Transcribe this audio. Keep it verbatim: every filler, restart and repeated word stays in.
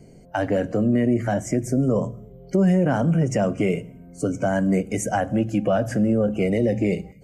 अगर तुम मेरी खासियत सुन लो तो हैरान रह जाओगे। सुल्तान ने इस आदमी की बात सुनी और कहने लगे,